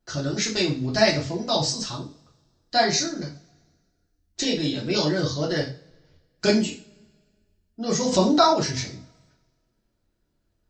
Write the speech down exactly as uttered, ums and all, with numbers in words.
可能是被五代的冯道私藏，但是呢，这个也没有任何的根据。那说冯道是谁？